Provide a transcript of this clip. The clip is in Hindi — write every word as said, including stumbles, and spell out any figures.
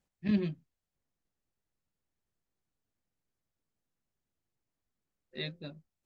हम्म हम्म, एकदम